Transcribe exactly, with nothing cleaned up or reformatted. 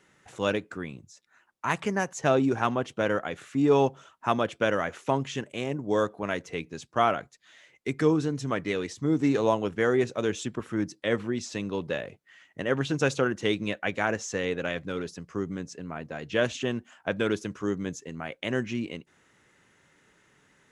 Athletic Greens. I cannot tell you how much better I feel, how much better I function and work when I take this product. It goes into my daily smoothie along with various other superfoods every single day. And ever since I started taking it, I got to say that I have noticed improvements in my digestion. I've noticed improvements in my energy and